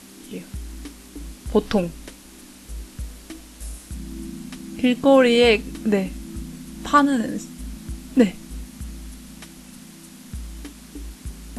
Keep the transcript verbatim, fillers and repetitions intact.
보통 길거리에 네 파는 네